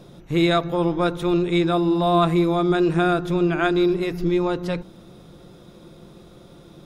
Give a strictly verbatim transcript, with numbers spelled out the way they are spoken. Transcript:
هي قربة إلى الله ومنهاة عن الإثم وتك